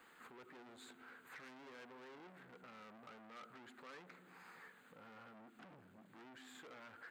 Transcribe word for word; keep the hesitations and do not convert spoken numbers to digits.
Philippians three, I believe. Um, I'm not Bruce Plank. Um, Bruce uh,